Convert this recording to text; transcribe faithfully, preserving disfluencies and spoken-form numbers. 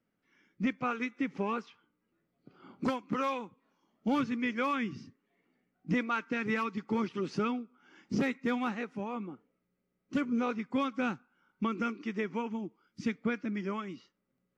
de palito de fósforo, comprou onze milhões de material de construção sem ter uma reforma. Tribunal de Contas mandando que devolvam cinquenta milhões.